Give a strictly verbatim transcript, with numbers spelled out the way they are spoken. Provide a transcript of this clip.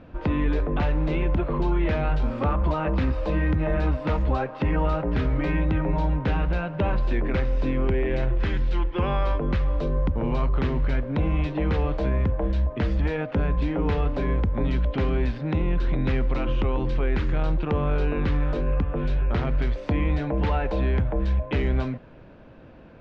Они дохуя заплати синее, заплатила ты минимум. Да-да-да, все красивые. Ты сюда. Вокруг одни идиоты и светодиоды. Никто из них не прошел фейс-контроль. А ты в синем платье и нам